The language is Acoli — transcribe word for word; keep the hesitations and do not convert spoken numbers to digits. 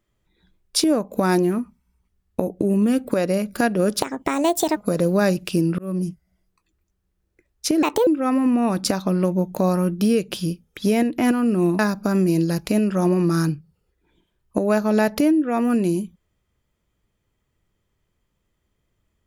Ci okwanyo oume kwede ka do ocako pale cito kwede wa i kin romi. Ci latin romo mo ocako lubo koro dyeki pien en onongo a pa min latin romo man. Oweko latin romo ni